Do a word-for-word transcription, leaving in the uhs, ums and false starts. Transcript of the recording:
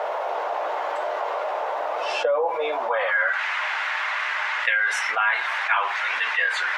Show me where there is life out in the desert.